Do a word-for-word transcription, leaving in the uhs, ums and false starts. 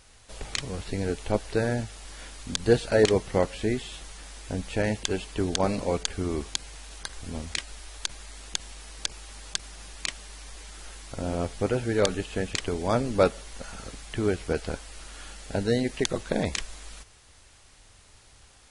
Thing at the top there, disable proxies and change this to one or two. Come on. Uh, for this video I'll just change it to one, but uh, two is better. And then you click OK.